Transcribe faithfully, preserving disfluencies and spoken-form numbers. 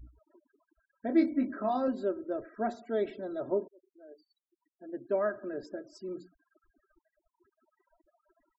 Maybe it's because of the frustration and the hopelessness and the darkness that seems